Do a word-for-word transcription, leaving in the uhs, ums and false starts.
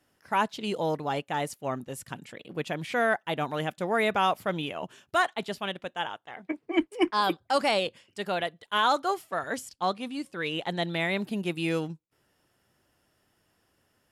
crotchety old white guys formed this country, which I'm sure I don't really have to worry about from you. But I just wanted to put that out there. um, okay, Dakota, I'll go first. I'll give you three, and then Miriam can give you